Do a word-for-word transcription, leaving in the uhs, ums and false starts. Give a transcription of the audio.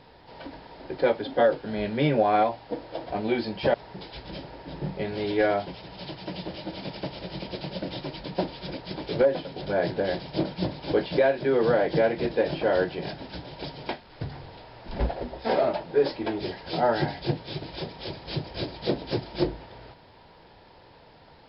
the toughest part for me. And meanwhile, I'm losing Chuck in the, uh, the vegetable bag there. But you got to do it right. Got to get that charge in. Son of a biscuit eater. All right.